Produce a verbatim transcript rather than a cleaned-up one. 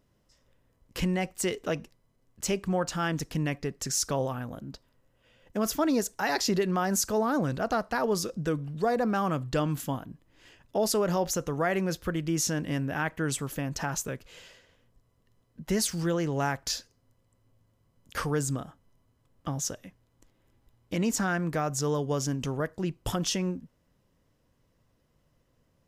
connect it, like take more time to connect it to Skull Island. And what's funny is I actually didn't mind Skull Island. I thought that was the right amount of dumb fun. Also, it helps that the writing was pretty decent and the actors were fantastic. This really lacked charisma, I'll say. Anytime Godzilla wasn't directly punching